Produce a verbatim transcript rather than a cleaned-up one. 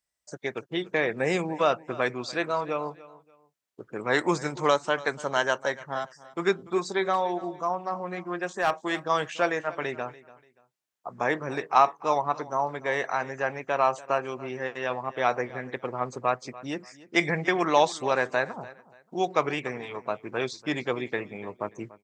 सके तो ठीक है, नहीं हुआ तो भाई दूसरे गाँव जाओ। तो फिर भाई उस दिन थोड़ा-सा टेंशन आ जाता है कि हाँ, क्योंकि दूसरे गाँव गाँव ना होने की वजह से आपको एक गाँव एक्स्ट्रा लेना पड़ेगा। अब भाई भले आपका वहाँ पे गाँव में गए, आने-जाने का रास्ता जो भी है या वहाँ पे आधे घंटे प्रधान से बातचीत किए, एक घंटे वो लॉस हुआ रहता है ना, वो कवरी कहीं नहीं हो पाती भाई, उसकी रिकवरी कहीं नहीं हो पाती।